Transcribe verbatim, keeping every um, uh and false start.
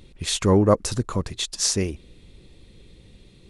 he strolled up to the cottage to see.